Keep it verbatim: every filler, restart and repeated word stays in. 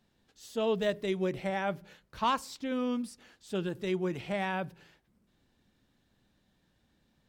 so that they would have costumes, so that they would have